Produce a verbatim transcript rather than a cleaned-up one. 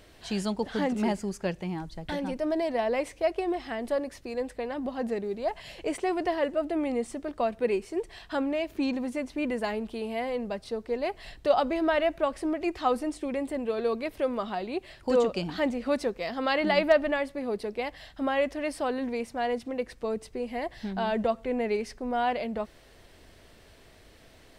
चीज़ों को खुद हाँ महसूस करते हैं आप जाके। हाँ जी, तो मैंने रियलाइज़ किया कि हमें हैंड्स ऑन एक्सपीरियंस करना बहुत ज़रूरी है, इसलिए with the help of the municipal corporations हमने फील्ड विजिट्स भी डिज़ाइन किए हैं इन बच्चों के लिए। तो अभी हमारे अप्रॉक्सीमेटली थाउजेंड स्टूडेंट्स इनरोल हो गए फ्रॉम मोहाली, हो तो, चुके हैं। हाँ जी, हो चुके हैं। हमारे लाइव वेबिनार्स भी हो चुके हैं। हमारे थोड़े सॉलिड वेस्ट मैनेजमेंट एक्सपर्ट्स भी हैं, doctor Naresh Kumar and doctor